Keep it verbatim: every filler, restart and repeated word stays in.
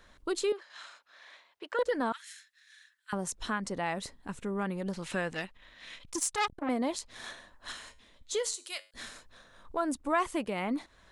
Would you be good enough, Alice panted out after running a little further, to stop a minute, just to get one's breath again?